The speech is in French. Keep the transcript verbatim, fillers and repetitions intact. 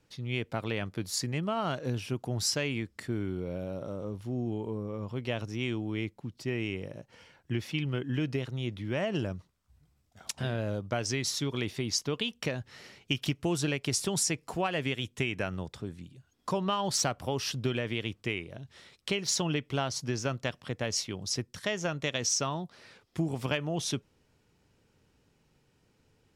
continuer à parler un peu de cinéma, je conseille que euh, vous euh, regardiez ou écoutez euh, le film Le Dernier Duel, euh, basé sur les faits historiques, et qui pose la question, c'est quoi la vérité dans notre vie ? Comment on s'approche de la vérité ? Quelles sont les places des interprétations ? C'est très intéressant pour vraiment se